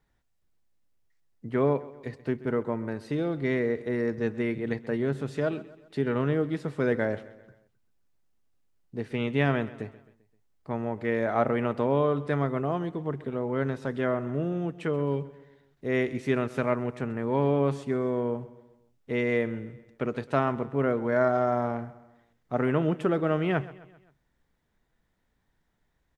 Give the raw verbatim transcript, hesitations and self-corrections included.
Yo estoy pero convencido que eh, desde que el estallido social, Chile lo único que hizo fue decaer. Definitivamente. Como que arruinó todo el tema económico porque los hueones saqueaban mucho, eh, hicieron cerrar muchos negocios, em, protestaban por pura weá. Arruinó mucho la economía.